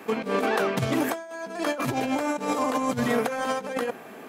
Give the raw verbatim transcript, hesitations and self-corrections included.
للغاية خمول للغاية